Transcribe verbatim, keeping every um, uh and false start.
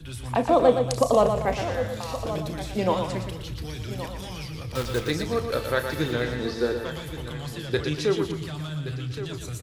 I felt like put a lot of pressure, you know, on uh, the thing about uh, practical learning is that the teacher would